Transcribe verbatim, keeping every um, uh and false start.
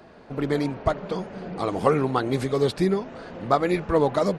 Un primer impacto, a lo mejor en un magnífico destino, va a venir provocado